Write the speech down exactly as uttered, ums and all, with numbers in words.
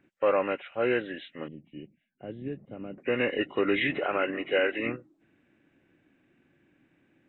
پارامترهای زیست محیطی از یک تمدن اکولوژیک عمل می‌کردیم؟